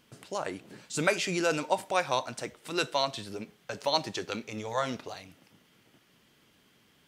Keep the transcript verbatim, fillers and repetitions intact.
play, so make sure you learn them off by heart and take full advantage of them, advantage of them in your own playing.